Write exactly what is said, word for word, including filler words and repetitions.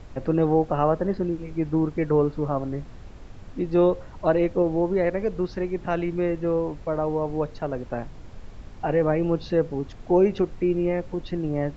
तूने वो कहावत नहीं सुनी है कि दूर के ढोल सुहावने, कि जो, और एक वो भी है ना कि दूसरे की थाली में जो पड़ा हुआ वो अच्छा लगता है। अरे भाई मुझसे पूछ, कोई छुट्टी नहीं है, कुछ नहीं है।